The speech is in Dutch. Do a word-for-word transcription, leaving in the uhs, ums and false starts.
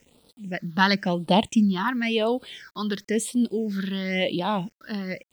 bel ik al dertien jaar met jou ondertussen over uh, ja, uh,